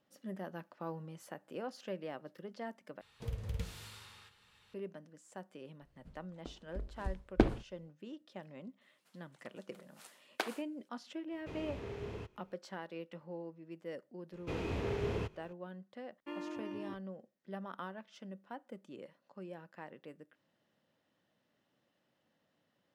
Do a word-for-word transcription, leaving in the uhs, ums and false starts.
ස්ප්‍රින්දා දක්වා වූ මේ සතිය ඕස්ට්‍රේලියාව තුළ ජාතික පිළිබඳව සතිය එහෙමත් නැත්නම් National Child Protection Week යනුවෙන් නම් කරලා තිබෙනවා. ඉතින් ඕස්ට්‍රේලියාවේ අපචාරයට හෝ විවිධ උදුරු දරුවන්ට ඕස්ට්‍රේලියානු ළමා ආරක්ෂණ පද්ධතිය කොයි ආකාරයටද